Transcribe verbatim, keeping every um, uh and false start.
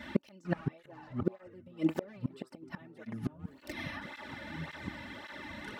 Mackenzie and I, that we are living in very interesting times right now.